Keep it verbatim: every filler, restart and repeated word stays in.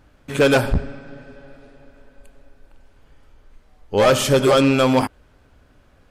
له وأشهد أن محمدا